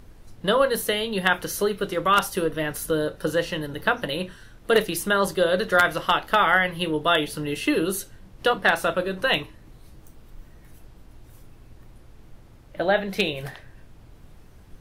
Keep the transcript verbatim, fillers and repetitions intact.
No one is saying you have to sleep with your boss to advance the position in the company, but if he smells good, drives a hot car, and he will buy you some new shoes, don't pass up a good thing. eleven.